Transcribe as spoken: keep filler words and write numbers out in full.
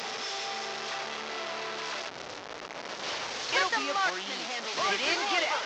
It'll be a breeze. They didn't get out.